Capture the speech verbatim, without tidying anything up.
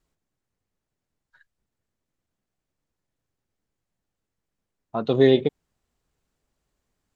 हाँ तो फिर एक